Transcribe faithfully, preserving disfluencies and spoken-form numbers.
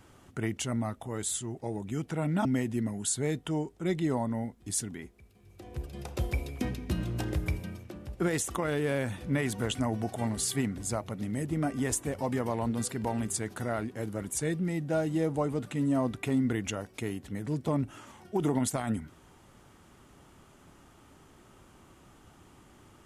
pričama koje su ovog jutra na medijima u svetu, regionu i Srbiji. Vest koja je neizbežna u bukvalno svim zapadnim medijima jeste objava londonske bolnice Kralj Edward sedmi da je vojvodkinja od Cambridgea Kate Middleton u drugom stanju.